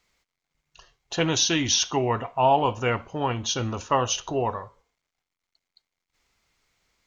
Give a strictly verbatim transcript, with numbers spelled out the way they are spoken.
Tennessee scored all of their points in the first quarter.